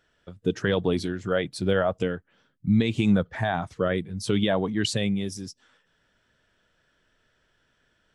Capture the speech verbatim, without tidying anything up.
the trailblazers, right? So they're out there making the path, right? And so, yeah, what you're saying is, is